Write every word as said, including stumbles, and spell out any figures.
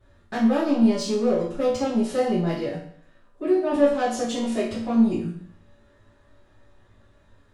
And rally me as you will, pray tell me fairly, my dear, would it not have had such an effect upon you?